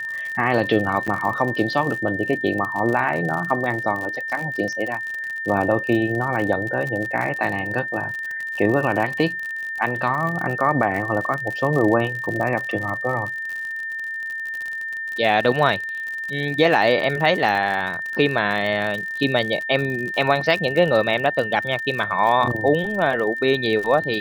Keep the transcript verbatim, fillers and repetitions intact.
Hai là trường hợp mà họ không kiểm soát được mình thì cái chuyện mà họ lái nó không an toàn là chắc chắn là chuyện xảy ra, và đôi khi nó lại dẫn tới những cái tai nạn rất là kiểu rất là đáng tiếc. Anh có anh có bạn hoặc là có một số người quen cũng đã gặp trường hợp đó rồi. Dạ đúng rồi. Ừ, với lại em thấy là khi mà khi mà nh- em em quan sát những cái người mà em đã từng gặp nha, khi mà họ Ừ. uống uh, rượu bia nhiều quá thì